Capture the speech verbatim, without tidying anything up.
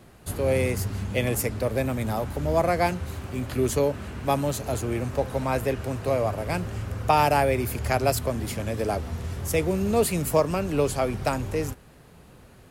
Esto es en el sector denominado como Barragán. Incluso vamos a subir un poco más del punto de Barragán para verificar las condiciones del agua. Según nos informan los habitantes